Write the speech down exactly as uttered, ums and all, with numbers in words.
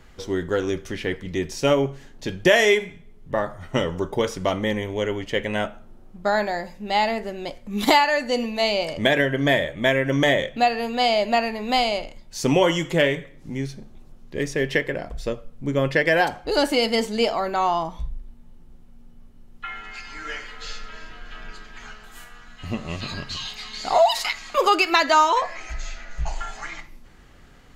So we greatly appreciate if you did so. Today, by, uh, requested by many, what are we checking out? Burner, Madder than ma Madder than Mad. Madder than Mad, Madder than Mad. Madder than Mad, Madder than Mad. Some more U K music. They said check it out, so we're gonna check it out. We're gonna see if it's lit or not. Oh shit! I'm gonna go get my dog.